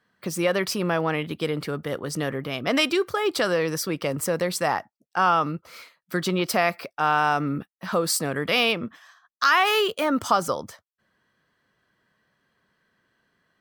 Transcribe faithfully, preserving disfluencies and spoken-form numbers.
because the other team I wanted to get into a bit was Notre Dame. And they do play each other this weekend, so there's that. Um, Virginia Tech um, hosts Notre Dame. I am puzzled.